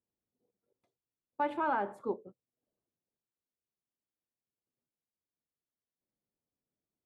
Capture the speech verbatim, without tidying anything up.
Pode falar, desculpa.